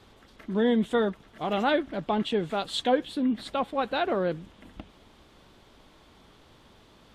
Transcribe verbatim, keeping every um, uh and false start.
room for, I don't know, a bunch of uh, scopes and stuff like that, or a